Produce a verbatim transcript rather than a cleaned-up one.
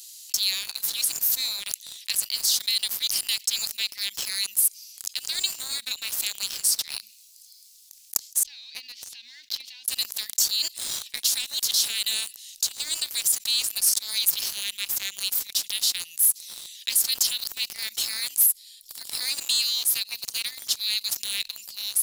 idea of using food as an instrument of reconnecting with my grandparents and learning more about my family history. So, in the summer of two thousand thirteen, I traveled to China to learn the recipes and the stories behind my family food traditions. I spent time with my grandparents, preparing meals that we would later enjoy with my uncles